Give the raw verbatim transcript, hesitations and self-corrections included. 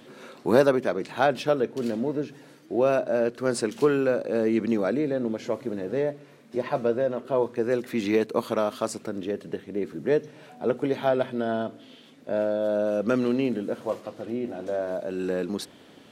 وهذا بطبيعة الحال إن شاء الله يكون نموذج وتوانسة الكل يبنيوا عليه، لأنه مشروع كيما هذايا يا حبذا نلقاوه كذلك في جهات أخرى خاصة الجهات الداخلية في البلاد. على كل حال احنا ممنونين للإخوة القطريين على المستوى